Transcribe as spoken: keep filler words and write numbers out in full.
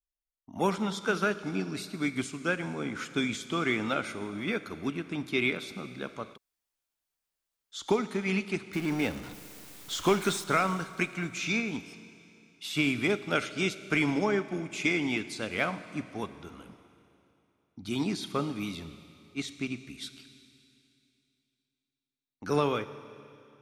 Можно сказать, милостивый государь мой, что история нашего века будет интересна для потомков. Сколько великих перемен, сколько странных приключений! Сей век наш есть прямое поучение царям и подданным. Денис фон Визин из переписки. Глава